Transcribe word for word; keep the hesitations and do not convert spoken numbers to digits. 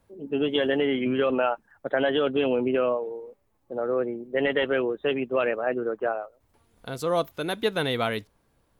သူတို့ကျလက်နေယူပြီးတော့မှဌာနချုပ်အတွင်းဝင်ပြီးတော့ကျွန်တော်တို့ဒီလက်နေတိုက်ဘက်ကိုဆက်ပြီးသွားတယ်ဗျအဲ့လိုတော့ကြားတာအဲဆိုတော့တနက်ပြက်တန်နေပါလေ